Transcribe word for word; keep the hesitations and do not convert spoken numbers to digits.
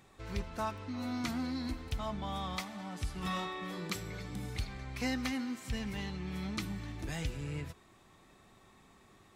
විතක් අමාසුවක් කෙමෙන් සෙමෙන් වැහි